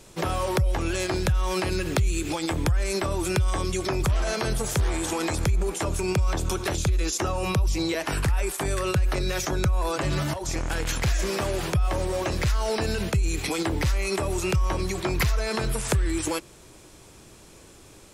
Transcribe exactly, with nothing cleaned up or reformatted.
Rolling down in the deep, when your brain goes numb, you can call that mental freeze. When these people talk too much, put that shit in slow motion. Yeah, I feel like an astronaut in the ocean. Ay, what you know about rolling down in the deep? When your brain goes numb, you can call that mental freeze. When